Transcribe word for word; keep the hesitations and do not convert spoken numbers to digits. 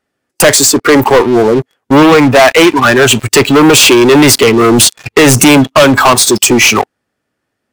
Texas Supreme Court ruling, ruling that eight liners, a particular machine in these game rooms, is deemed unconstitutional.